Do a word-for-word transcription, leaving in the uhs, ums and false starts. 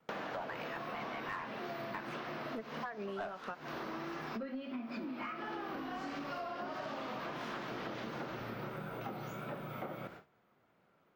ตรงไหนครับในในภาพภาพสีภาพนี้เหรอคะ